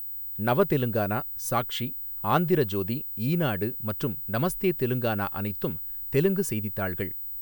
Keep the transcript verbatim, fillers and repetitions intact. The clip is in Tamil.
நவ தெலுங்கானா, சாக்ஷி, ஆந்திர ஜோதி, ஈனாடு மற்றும் நமஸ்தே தெலுங்கானா அனைத்தும் தெலுங்கு செய்தித்தாள்கள்.